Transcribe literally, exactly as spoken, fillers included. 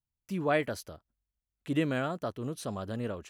ती वायट आसता. कितें मेळ्ळां तातूंतच समाधानी रावचें.